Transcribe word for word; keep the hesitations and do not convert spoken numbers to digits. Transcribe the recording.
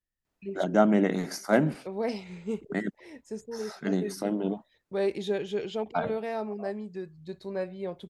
Les La dame, elle est extrême, Ouais, mais ce sont les elle est stratégies. extrême, mais bon. Ouais, et je je j'en Ouais. parlerai à mon ami de de ton avis, en tout